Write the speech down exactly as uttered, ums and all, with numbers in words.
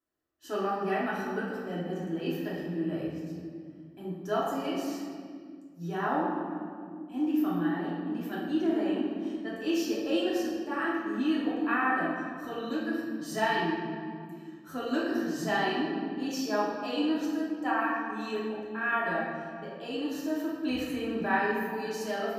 Zolang jij maar gelukkig bent met het leven dat je nu leeft. En dat is jou en die van mij en die van iedereen. Dat is je enige taak hier op aarde. Gelukkig zijn. Gelukkig zijn is jouw enigste taak hier op aarde. De enigste verplichting waar je voor jezelf